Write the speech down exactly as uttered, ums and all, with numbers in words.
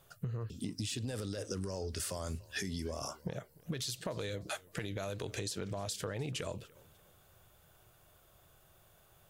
Mm-hmm. You, you should never let the role define who you are. Yeah, which is probably a, a pretty valuable piece of advice for any job.